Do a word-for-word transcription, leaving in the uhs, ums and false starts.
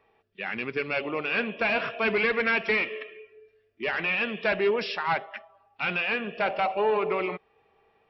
يعني مثل ما يقولون انت اخطب لابنتك، يعني انت بوسعك ان انت تقود